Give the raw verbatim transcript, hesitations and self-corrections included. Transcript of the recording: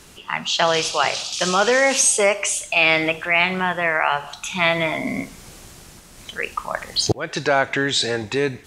I'm Shelley's wife, the mother of six and the grandmother of ten and three quarters. Went to doctors and did